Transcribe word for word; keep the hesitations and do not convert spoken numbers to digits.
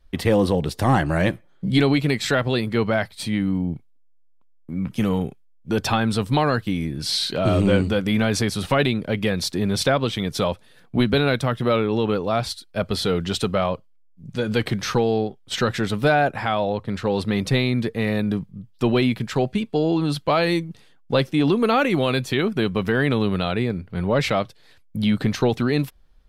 a tale as old as time, right? You know, we can extrapolate and go back to, you know, the times of monarchies uh, mm-hmm. that, that the United States was fighting against in establishing itself. We, Ben and I talked about it a little bit last episode, just about the, the control structures of that, how control is maintained, and the way you control people is by, like the Illuminati wanted to, the Bavarian Illuminati and, and Weishaupt, you control through influence.